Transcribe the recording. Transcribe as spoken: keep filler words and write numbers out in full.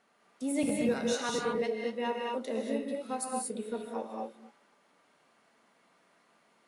Diese Gebühr schadet dem Wettbewerb und erhöht die Kosten für die Verbraucher.